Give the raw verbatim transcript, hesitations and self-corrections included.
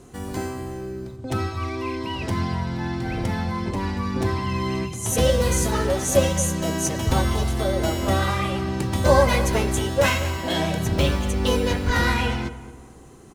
Six puts a pocket full of rye. Four and twenty blackbirds baked in a pie.